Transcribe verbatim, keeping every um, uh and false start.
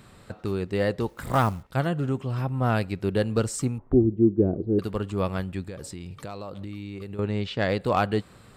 Satu itu yaitu kram, karena duduk lama gitu dan bersimpuh juga. So, itu perjuangan juga sih. Kalau di Indonesia itu ada